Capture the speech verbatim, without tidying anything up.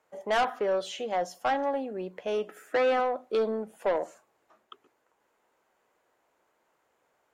Beth now feels she has finally repaid Frale in full.